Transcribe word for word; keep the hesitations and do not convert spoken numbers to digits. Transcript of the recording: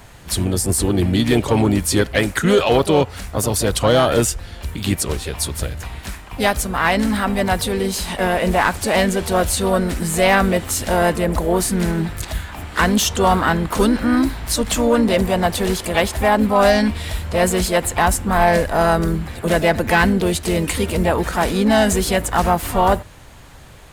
zumindest so in den Medien kommuniziert, ein Kühlauto, was auch sehr teuer ist. Wie geht's euch jetzt zurzeit? Ja, zum einen haben wir natürlich äh, in der aktuellen Situation sehr mit äh, dem großen Ansturm an Kunden zu tun, dem wir natürlich gerecht werden wollen, der sich jetzt erstmal ähm, oder der begann durch den Krieg in der Ukraine, sich jetzt aber fort